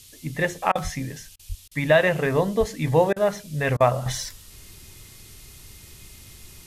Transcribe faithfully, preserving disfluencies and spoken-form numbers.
y tres ábsides, pilares redondos y bóvedas nervadas.